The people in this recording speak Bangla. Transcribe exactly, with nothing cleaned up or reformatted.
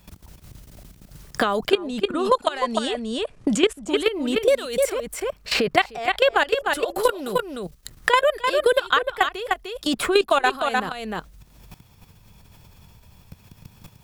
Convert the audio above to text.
কাউকে নিগ্রহ করা নিয়ে নিয়ে যে স্কুলের নীতি রয়েছে সেটা একেবারে জঘন্য, কারণ এগুলো আটকাতে কিছুই করা হয় না।